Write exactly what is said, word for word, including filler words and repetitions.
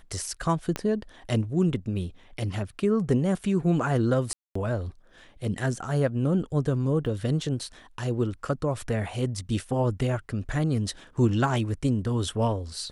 discomfited and wounded me, and have killed the nephew whom I loved so well. And as I have none other mode of vengeance, I will cut off their heads before their companions who lie within those walls."